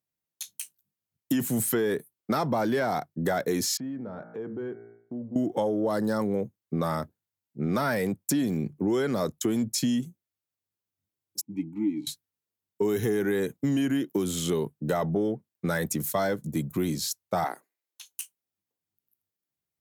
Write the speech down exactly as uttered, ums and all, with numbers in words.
Ifufe n'abalị a ga-esi na ebe ugwu ọwụwa anyanwụ na nineteen ruo na twenty degrees. Ohere mmiri ozuzo ga-abụ ninety-five degrees taa.